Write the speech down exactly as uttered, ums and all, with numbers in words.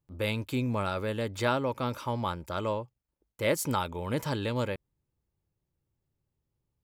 Banking मळावेल्या ज्या लोकांक हांव मानतालों तेच नागोवणे थाल्ले मरे.